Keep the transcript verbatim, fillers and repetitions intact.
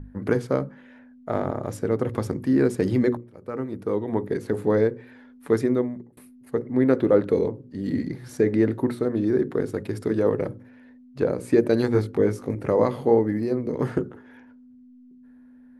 empresa a hacer otras pasantías y allí me contrataron y todo como que se fue, fue siendo, m- fue muy natural todo y seguí el curso de mi vida y pues aquí estoy ahora, ya siete años después con trabajo, viviendo.